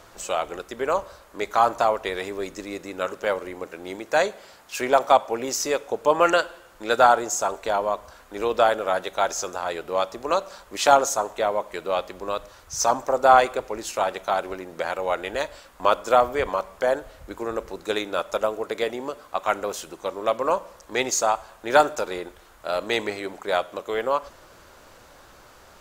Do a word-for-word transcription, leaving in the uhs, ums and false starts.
සොයාගෙන තිබෙනවා. මේ කාන්තාවට එරෙහිව ඉදිරියේදී නඩු පැවරීමට නියමිතයි. ශ්‍රී ලංකා පොලිසිය කොපමණ නිලධාරීන් සංඛ්‍යාවක් නිරෝධායන රාජකාරී සඳහා යොදවා තිබුණත් විශාල සංඛ්‍යාවක් යොදවා තිබුණත් සම්ප්‍රදායික පොලිස් රාජකාරී වලින් බැහැරවන්නේ නැහැ. මත්ද්‍රව්‍ය මත්පැන් විකුණන පුද්ගලයන් අත්අඩංගුවට ගැනීම අඛණ්ඩව සිදු කරනු ලබනවා. මේ නිසා නිරන්තරයෙන් මේ මෙහෙයුම් ක්‍රියාත්මක වෙනවා.